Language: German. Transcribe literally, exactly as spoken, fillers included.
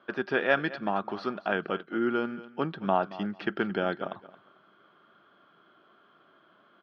arbeitete er mit Markus und Albert Oehlen und Martin Kippenberger.